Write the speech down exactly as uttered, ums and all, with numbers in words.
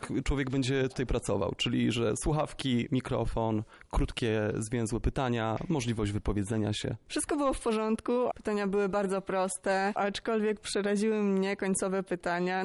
człowiek będzie tutaj pracował, czyli że słuchawki, mikrofon, krótkie, zwięzłe pytania, możliwość wypowiedzenia się. Wszystko było w porządku, pytania były bardzo proste, aczkolwiek przeraziły mnie końcowe pytania.